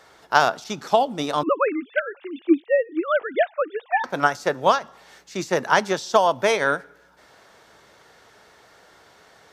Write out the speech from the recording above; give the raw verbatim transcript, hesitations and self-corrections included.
Uh, she called me on the way to church, and she said, you ever guess what just happened? And I said, what? She said, I just saw a bear